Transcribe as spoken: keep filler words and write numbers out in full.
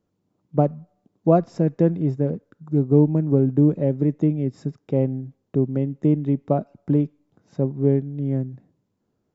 but what's certain is that the Government will do everything its can to maintain Republic